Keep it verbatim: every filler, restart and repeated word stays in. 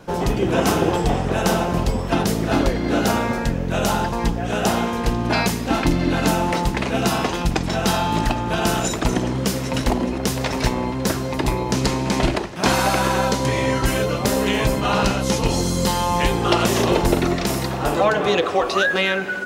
Part of being a quartet man